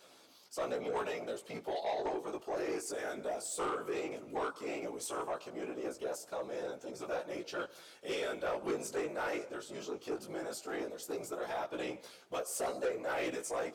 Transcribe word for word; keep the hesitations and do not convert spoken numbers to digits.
Sunday morning, there's people all over the place and uh, serving and working, and we serve our community as guests come in and things of that nature. And uh, Wednesday night, there's usually kids ministry and there's things that are happening. But Sunday night, it's like